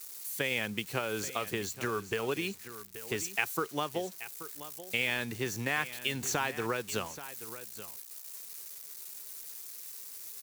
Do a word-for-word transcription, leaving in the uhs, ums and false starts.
fan because fan of his durability, of his, durability his effort level, his effort level and his knack, and inside, his knack the red zone. inside the red zone.